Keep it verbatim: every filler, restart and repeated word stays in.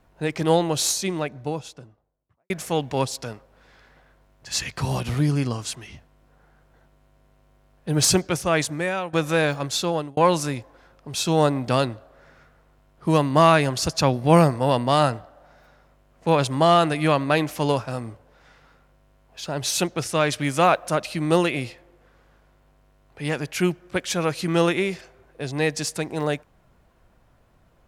And it can almost seem like boasting, prideful boasting, to say, God really loves me. And we sympathize more with the, I'm so unworthy, I'm so undone. Who am I? I'm such a worm, oh a man. What is man that you are mindful of him? So I'm sympathized with that, that humility. But yet the true picture of humility is not just thinking like,